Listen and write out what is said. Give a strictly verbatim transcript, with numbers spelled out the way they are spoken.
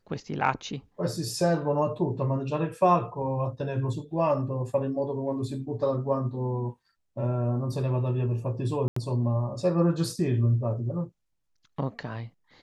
questi lacci? Questi servono a tutto, a maneggiare il falco, a tenerlo sul guanto, fare in modo che quando si butta dal guanto eh, non se ne vada via per fatti suoi, insomma, serve per gestirlo in pratica, no? Ok.